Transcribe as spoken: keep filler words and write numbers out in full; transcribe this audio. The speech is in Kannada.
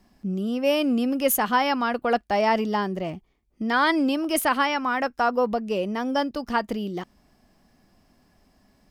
ನೀವೇ ನಿಮ್ಗೆ ಸಹಾಯ ಮಾಡ್ಕೊಳಕ್ ತಯಾರಿಲ್ಲ ಅಂದ್ರೆ ನಾನ್ ನಿಮ್ಗೆ ಸಹಾಯ ಮಾಡಕ್ಕಾಗೋ ಬಗ್ಗೆ ನಂಗಂತೂ ಖಾತ್ರಿ ಇಲ್ಲ.